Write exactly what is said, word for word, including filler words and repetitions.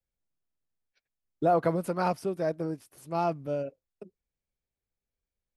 لا وكمان سامعها بصوت، يعني انت مش تسمعها ب...